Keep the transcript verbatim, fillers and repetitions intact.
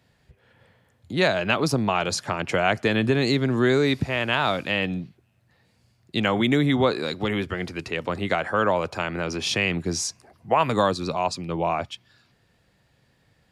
Yeah, and that was a modest contract, and it didn't even really pan out. And you know, we knew he was like what he was bringing to the table, and he got hurt all the time, and that was a shame because Juan Lagares was awesome to watch.